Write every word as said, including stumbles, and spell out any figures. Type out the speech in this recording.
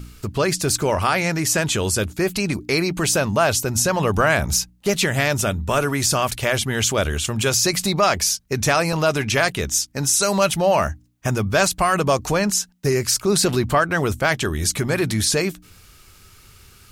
the place to score high-end essentials at fifty to eighty percent less than similar brands. Get your hands on buttery soft cashmere sweaters from just sixty bucks, Italian leather jackets, and so much more. And the best part about Quince, they exclusively partner with factories committed to safe,